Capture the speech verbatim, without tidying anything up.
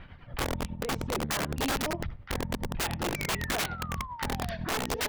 They said I'm evil. That makes me bad.